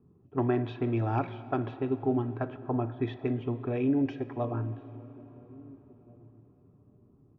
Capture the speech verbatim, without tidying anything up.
Instruments similars van ser documentats com a existents a Ucraïna un segle abans.